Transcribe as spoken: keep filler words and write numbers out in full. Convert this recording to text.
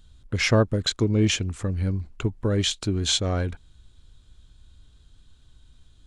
A sharp exclamation from him took Bryce to his side.